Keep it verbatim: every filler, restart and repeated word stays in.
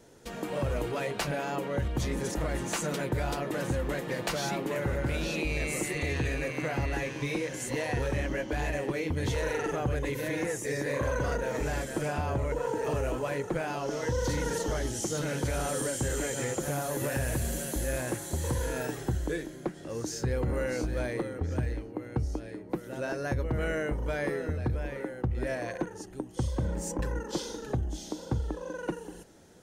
Or the white power, Jesus Christ, the Son of God, resurrected power. Sitting in a crowd like this, yeah, with everybody waving, yeah, they pumping their fists. It ain't about the black power or the white power. Jesus Christ, the Son of God, resurrected power. Yeah, yeah. Oh, say a word, baby. Fly like a bird, baby. Yeah, scooch, scooch.